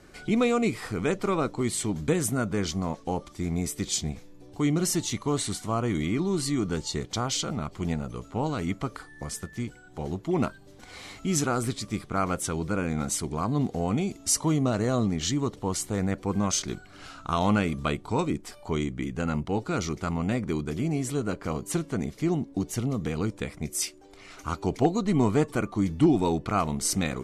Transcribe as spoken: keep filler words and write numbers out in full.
Ima i onih vetrova koji su beznadežno optimistični, koji mrseći kosu stvaraju iluziju da će čaša napunjena do pola ipak ostati polupuna. Iz različitih pravaca udaraju nas uglavnom oni s kojima realni život postaje nepodnošljiv, a onaj bajkovit koji bi da nam pokažu tamo negde u daljini izgleda kao crtani film u crno-beloj tehnici. Ako pogodimo vetar koji duva u pravom smeru